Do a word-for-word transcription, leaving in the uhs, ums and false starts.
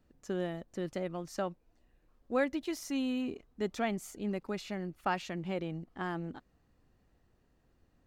to the to the table. So, where did you see the trends in the Christian fashion heading? Um,